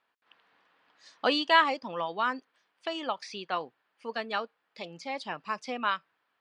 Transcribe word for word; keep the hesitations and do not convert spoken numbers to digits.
我依家喺銅鑼灣飛樂士道，附近有停車場泊車嗎